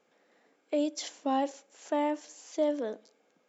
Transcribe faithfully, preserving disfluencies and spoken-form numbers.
eight five five seven